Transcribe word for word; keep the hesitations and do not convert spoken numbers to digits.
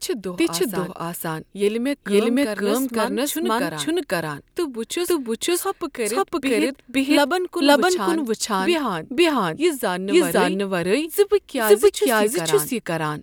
چھِ دۄہ آسان ییٚلہِ مےٚ کٲم کرنس من چھُنہٕ کران تہٕ بہٕ چھُس ژھۄپہٕ کٔرتھ بِہِتھ لبن کُن وٕچھان بیہان یہِ زاننہٕ ورٲے زِ بہٕ کیازِ چھُس یہِ کران۔